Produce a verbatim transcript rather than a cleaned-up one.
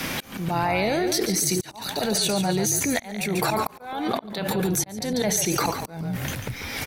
Wilde ist die Tochter des Journalisten Andrew Cockburn und der Produzentin Leslie Cockburn.